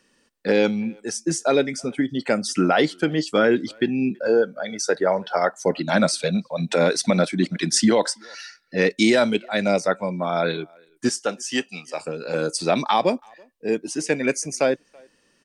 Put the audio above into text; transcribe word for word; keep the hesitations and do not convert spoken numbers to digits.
Ähm, es ist allerdings natürlich nicht ganz leicht für mich, weil ich bin äh, eigentlich seit Jahr und Tag forty-niners-Fan und da äh, ist man natürlich mit den Seahawks äh, eher mit einer, sagen wir mal, distanzierten Sache äh, zusammen. Aber äh, es ist ja in der letzten Zeit